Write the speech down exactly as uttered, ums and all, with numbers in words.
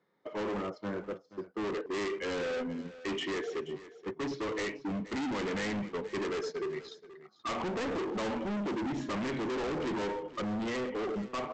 Forum Nazionale del Terzo Settore e ehm, E C S G, e questo è un primo elemento che deve essere visto. Al contrario, da un punto di vista metodologico mi è, o in parte